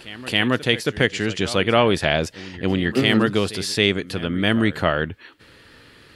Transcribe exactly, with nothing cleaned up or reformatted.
camera takes the pictures just like it always has, and when your camera goes to save it to the memory card,